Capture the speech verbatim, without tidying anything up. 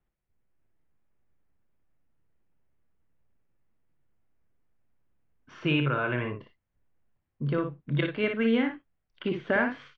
Sí, probablemente. Yo, yo querría quizás